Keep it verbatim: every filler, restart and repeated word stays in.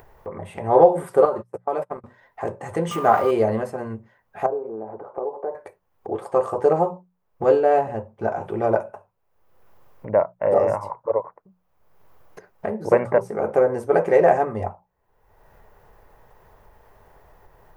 طب ماشي، يعني هو موقف افتراضي بس بحاول افهم هت- هتمشي مع ايه يعني مثلا؟ هل هتختار اختك وتختار خاطرها، ولا هت... لا هتقولها لا؟ لا، ده آه قصدي. هختار اختي. اي بالظبط، وانت؟ خلاص يبقى انت بالنسبه لك العيله اهم يعني.